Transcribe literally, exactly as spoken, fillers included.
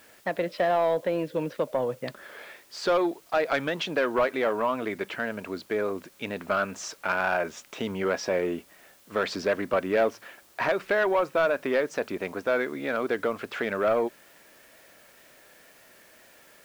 Happy to chat all things women's football with you. So I, I mentioned there, rightly or wrongly, the tournament was billed in advance as Team U S A versus everybody else. How fair was that at the outset, do you think? Was that, you know, they're going for three in a row?